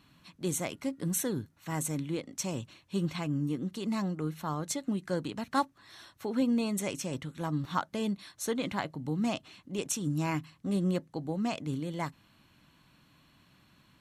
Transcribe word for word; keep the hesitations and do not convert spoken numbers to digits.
để dạy cách ứng xử và rèn luyện trẻ hình thành những kỹ năng đối phó trước nguy cơ bị bắt cóc. Phụ huynh nên dạy trẻ thuộc lòng họ tên, số điện thoại của bố mẹ, địa chỉ nhà, nghề nghiệp của bố mẹ để liên lạc.